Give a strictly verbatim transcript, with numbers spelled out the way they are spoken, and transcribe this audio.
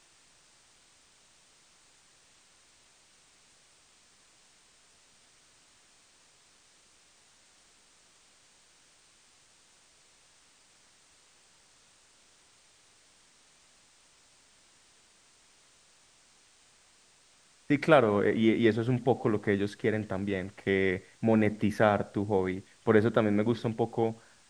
Sí, claro, eh, y, y eso es un poco lo que ellos quieren también, que monetizar tu hobby. Por eso también me gusta un poco